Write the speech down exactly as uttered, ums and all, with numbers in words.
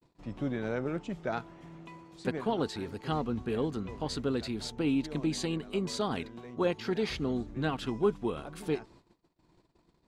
The quality of the carbon build and possibility of speed can be seen inside, where traditional Nauta woodwork fit